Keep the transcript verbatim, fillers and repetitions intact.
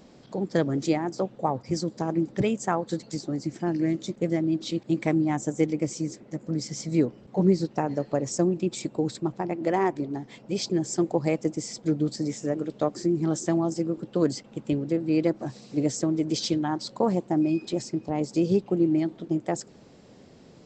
contrabandeados, ao qual resultaram em três autos de prisões em flagrante, devidamente encaminhadas às delegacias da Polícia Civil. Como resultado da operação, identificou-se uma falha grave na destinação correta desses produtos, desses agrotóxicos, em relação aos agricultores, que têm o dever, a obrigação de destiná-los corretamente às centrais de recolhimento dentre as